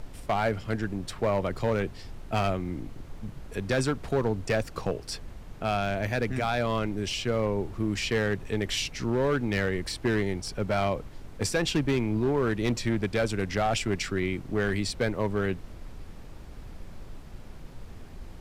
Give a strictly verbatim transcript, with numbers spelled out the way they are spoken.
five hundred twelve. I called it um, a Desert Portal Death Cult. Uh, I had a mm. guy on the show who shared an extraordinary experience about essentially being lured into the desert of Joshua Tree, where he spent over